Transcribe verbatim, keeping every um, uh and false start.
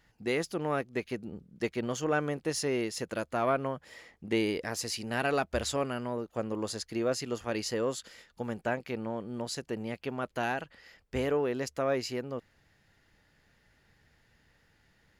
de esto, ¿no? De que, de que no solamente se, se trataba, ¿no?, de asesinar a la persona, ¿no? Cuando los escribas y los fariseos comentaban que no, no se tenía que matar, pero él estaba diciendo,